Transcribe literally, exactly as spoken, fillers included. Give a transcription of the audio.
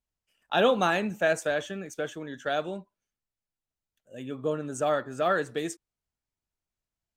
I don't mind fast fashion, especially when you travel. Like you're going in the Zara, because Zara is basically